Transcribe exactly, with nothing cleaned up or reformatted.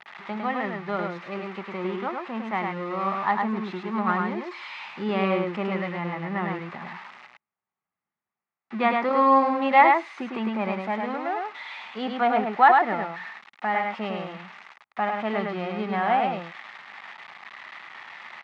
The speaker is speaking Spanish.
Tengo los dos, el que te digo que salió hace muchísimos años y el que le regalaron ahorita. Ya tú miras si te interesa el uno y pues el cuatro para que, para que lo lleves de una vez.